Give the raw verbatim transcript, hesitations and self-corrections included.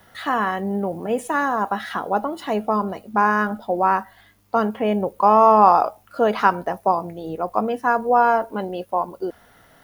ค่ะ หนูไม่ทราบอะค่ะว่าต้องใช้ฟอร์มไหนบ้าง เพราะว่าตอนเทรนหนูก็เคยทำแต่ฟอร์มนี้ แล้วก็ไม่ทราบว่ามันมีฟอร์มอื่น